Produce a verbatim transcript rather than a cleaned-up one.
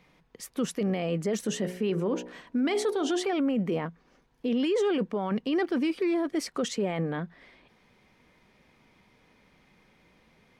στους teenagers, στους εφήβους, μέσω των social media. Η Λίζο λοιπόν είναι από το δύο χιλιάδες είκοσι ένα.